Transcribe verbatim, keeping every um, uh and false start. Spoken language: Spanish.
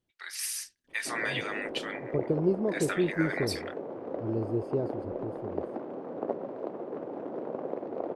pues eso me ayuda mucho en Porque el mismo Jesús estabilidad dice, emocional. o les decía a sus apóstoles,